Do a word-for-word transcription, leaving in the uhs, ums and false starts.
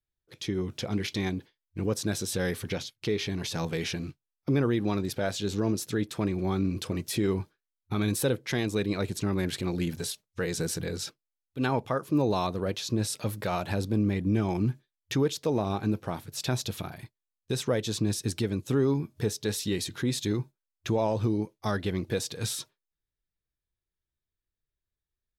to to understand, you know, what's necessary for justification or salvation. I'm going to read one of these passages, Romans three, twenty-one and twenty-two. Um, and instead of translating it like it's normally, I'm just going to leave this phrase as it is. But now, apart from the law, the righteousness of God has been made known, to which the law and the prophets testify. This righteousness is given through pistis Jesu Christu to all who are giving pistis.